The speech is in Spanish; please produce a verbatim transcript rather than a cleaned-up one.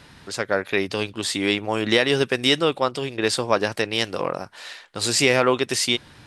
sacar créditos inclusive inmobiliarios dependiendo de cuántos ingresos vayas teniendo, ¿verdad? No sé si es algo que te sigue